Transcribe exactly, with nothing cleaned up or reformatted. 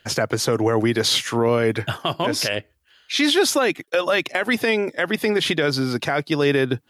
last episode where we destroyed. Oh, okay. This. She's just like like everything. Everything that she does is a calculated